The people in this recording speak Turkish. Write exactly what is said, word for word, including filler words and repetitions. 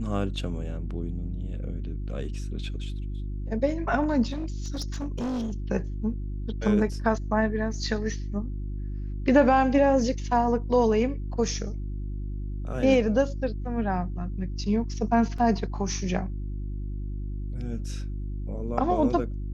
Hariç ama yani boyunu niye öyle daha ekstra çalıştırıyorsun? Ya, benim amacım sırtım iyi hissetsin. Sırtımdaki Evet. kaslar biraz çalışsın. Bir de ben birazcık sağlıklı olayım, koşu. Aynen. Diğeri de sırtımı rahatlatmak için. Yoksa ben sadece koşacağım. Evet. Vallahi Ama o bana da da